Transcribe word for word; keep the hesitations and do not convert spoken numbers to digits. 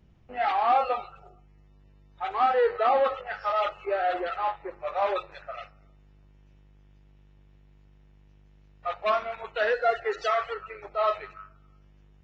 आलम हमारे दावत ने खराब किया है या आपके बगावत ने खराब किया? अक़वाम मुत्तहिदा के चार्टर के मुताबिक